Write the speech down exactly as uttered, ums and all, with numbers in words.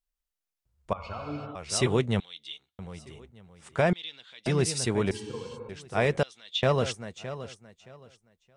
Пожалуй, сегодня мой день. Мой день. В камере находилось всего лишь, а это означало, что